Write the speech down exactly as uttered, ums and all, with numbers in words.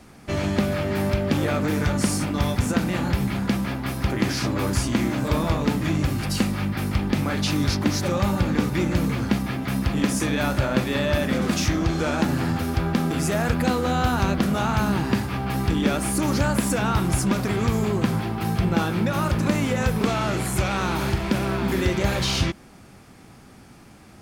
Я вырос, но взамен пришлось его убить. Мальчишку, что любил и свято верил в чудо. И в зеркало окна я с ужасом смотрю на мертвые глаза, глядящие